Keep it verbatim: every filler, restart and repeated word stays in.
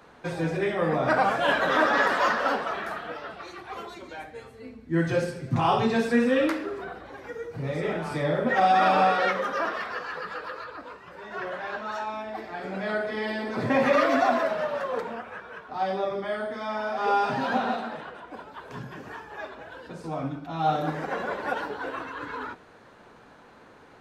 Visiting or what? You're just, probably just visiting? Okay, I'm scared. Uh, where am I? I'm an American. I love America. Uh, this one. Um,